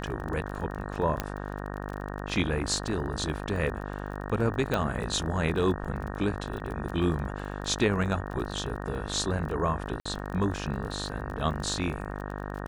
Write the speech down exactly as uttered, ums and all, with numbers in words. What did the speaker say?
to red cotton cloth. She lay still as if dead, but her big eyes, wide open, glittered in the gloom, staring upwards at the slender rafters, motionless and unseeing.